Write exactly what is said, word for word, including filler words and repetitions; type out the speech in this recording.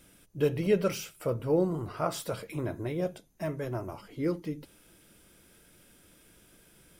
De dieders ferdwûnen hastich yn it neat en binne noch hieltyd.